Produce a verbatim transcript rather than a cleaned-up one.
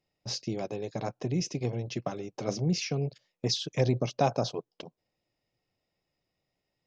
estiva delle caratteristiche principali di Transmission è riportata sotto.